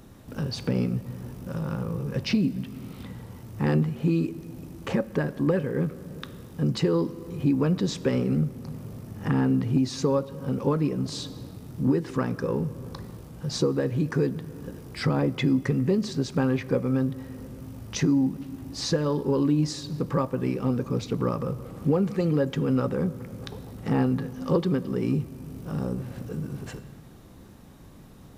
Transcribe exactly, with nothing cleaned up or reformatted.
uh, Spain uh, achieved. And he kept that letter until he went to Spain and he sought an audience with Franco so that he could try to convince the Spanish government to sell or lease the property on the Costa Brava. One thing led to another, and ultimately uh,